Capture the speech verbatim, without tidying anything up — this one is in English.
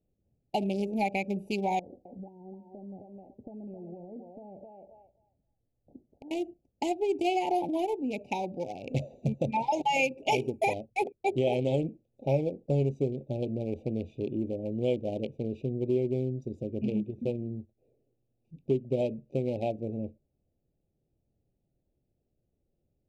amazing. Like I can see why it won so many, so many awards. But I, every day I don't want to be a cowboy. You know, like. I get that. Yeah, and I'm. I honestly, I had never finished it either. I'm really bad at finishing video games. It's like a big mm-hmm. thing, big bad thing I have with it.